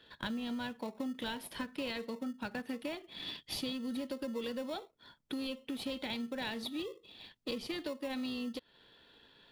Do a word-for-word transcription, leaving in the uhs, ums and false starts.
আমি আমার কখন ক্লাস থাকে আর কখন ফাঁকা থাকে সেই বুঝে তোকে বলে দেব, তুই একটু সেই টাইম করে আসবি, এসে তোকে আমি